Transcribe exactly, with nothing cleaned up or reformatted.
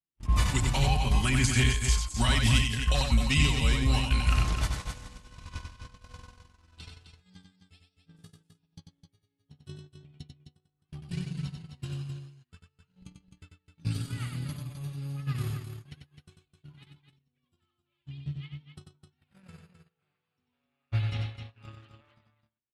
With all the latest hits, right here on V O A one.